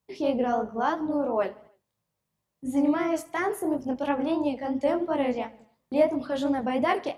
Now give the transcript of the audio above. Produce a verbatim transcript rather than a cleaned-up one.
я играла главную роль. Занимаюсь танцами в направлении контемпорари, летом хожу на байдарке,